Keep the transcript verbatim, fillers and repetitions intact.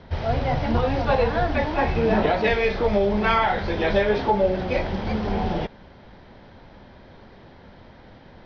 No me parece espectacular. Ya se ves como una, ya se ves como un qué.